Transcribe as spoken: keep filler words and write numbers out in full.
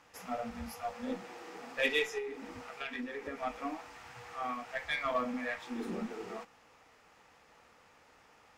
అనిపిస్తుంది. దయచేసి అట్లాంటివి జరిగితే మాత్రం ఖచ్చితంగా వాళ్ళ మీద యాక్షన్ తీసుకోవడం జరుగుతాం.